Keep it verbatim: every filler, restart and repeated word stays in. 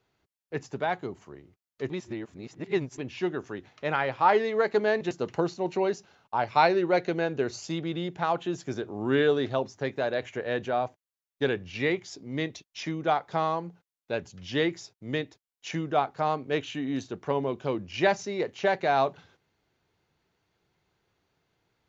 It's tobacco-free. It's been sugar-free. And I highly recommend, just a personal choice, I highly recommend their C B D pouches because it really helps take that extra edge off. Get a jakes mint chew dot com. That's jakes mint chew dot com. Make sure you use the promo code Jesse at checkout.